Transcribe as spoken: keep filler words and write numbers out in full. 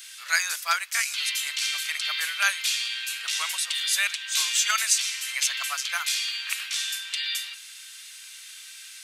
radio de fábrica y los clientes no quieren cambiar el radio. Te podemos ofrecer soluciones en esa capacidad.